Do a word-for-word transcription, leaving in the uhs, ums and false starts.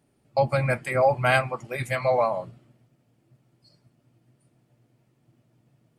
hoping that the old man would leave him alone.